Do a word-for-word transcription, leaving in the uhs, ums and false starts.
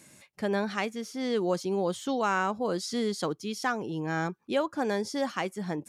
可能孩子是我行我素啊，或者是手机上瘾啊，也有可能是孩子很